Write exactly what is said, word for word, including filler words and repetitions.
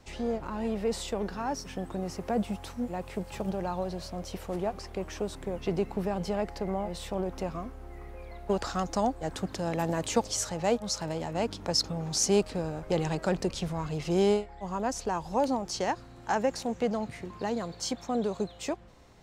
Je suis arrivée sur Grasse, je ne connaissais pas du tout la culture de la rose centifolia. C'est quelque chose que j'ai découvert directement sur le terrain. Au printemps, il y a toute la nature qui se réveille. On se réveille avec parce qu'on sait qu'il y a les récoltes qui vont arriver. On ramasse la rose entière avec son pédoncule. Là, il y a un petit point de rupture.